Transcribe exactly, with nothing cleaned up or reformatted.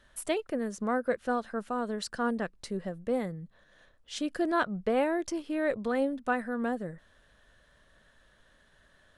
Mistaken as Margaret felt her father's conduct to have been, she could not bear to hear it blamed by her mother.